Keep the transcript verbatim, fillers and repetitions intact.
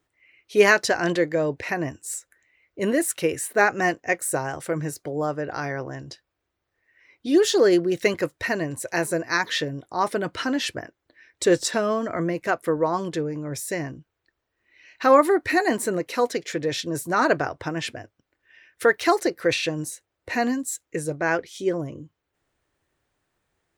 He had to undergo penance. In this case, that meant exile from his beloved Ireland. Usually we think of penance as an action, often a punishment, to atone or make up for wrongdoing or sin. However, penance in the Celtic tradition is not about punishment. For Celtic Christians, penance is about healing.